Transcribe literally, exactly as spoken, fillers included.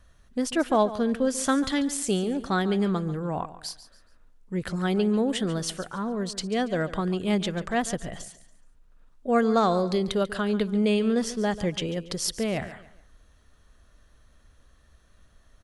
Mister Falkland was sometimes seen climbing among the rocks, reclining motionless for hours together upon the edge of a precipice, or lulled into a kind of nameless lethargy of despair.